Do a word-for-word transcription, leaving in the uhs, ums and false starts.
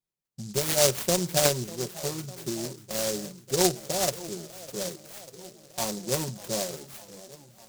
They are sometimes referred to as go faster stripes on road cars.